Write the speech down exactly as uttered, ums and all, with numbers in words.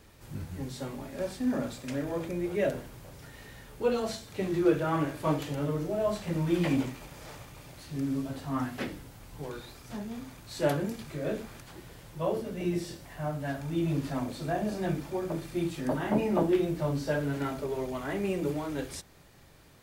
mm-hmm. in some way. That's interesting. They're working together. What else can do a dominant function? In other words, what else can lead to a time? Chord. Seven. Seven, good. Both of these have that leading tone. So that is an important feature. And I mean the leading tone seven and not the lower one. I mean the one that's